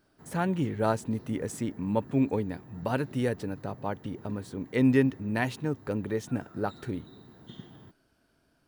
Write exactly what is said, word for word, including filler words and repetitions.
ꯁꯥꯟꯒꯤ ꯔꯥꯖꯅꯤꯇꯤ ꯑꯁꯤ ꯃꯄꯨꯡ ꯑꯣꯏꯅ ꯚꯥꯔꯇꯤꯌꯥ ꯖꯅꯇꯥ ꯄꯥꯔꯇꯤ ꯑꯃꯁꯨꯡ ꯏꯟꯗꯤꯌꯟ ꯅꯦꯁꯅꯦꯜ ꯀꯪꯒ꯭ꯔꯦꯁꯅ ꯂꯥꯛꯊꯨꯏ꯫